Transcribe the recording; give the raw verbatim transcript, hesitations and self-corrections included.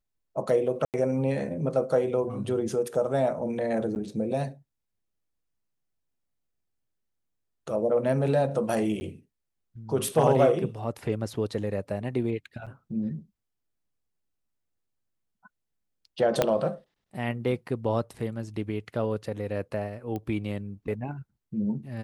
और कई लोग ट्राई करने, मतलब कई लोग जो रिसर्च कर रहे हैं उन्हें रिजल्ट्स मिले हैं। तो अगर उन्हें मिले हैं तो भाई हम्म, कुछ तो और होगा एक ही। बहुत फेमस वो चले रहता है ना डिबेट का। हम्म, क्या चला होता है? एंड एक बहुत फेमस डिबेट का वो चले रहता है ओपिनियन पे ना। हम्म,